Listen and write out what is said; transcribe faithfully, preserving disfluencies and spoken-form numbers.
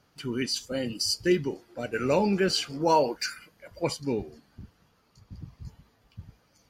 to his friend's stable by the longest route possible.